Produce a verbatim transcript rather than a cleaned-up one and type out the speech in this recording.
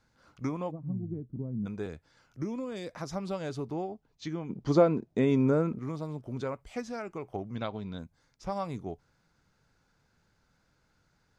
르노가 한국에 들어와 있는데 르노의 삼성에서도 지금 부산에 있는 르노 삼성 공장을 폐쇄할 걸 고민하고 있는 상황이고